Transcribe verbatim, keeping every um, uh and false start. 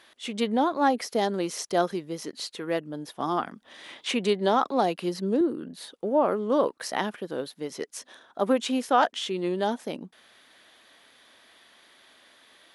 She did not like Stanley's stealthy visits to Redmond's farm. She did not like his moods or looks after those visits, of which he thought she knew nothing.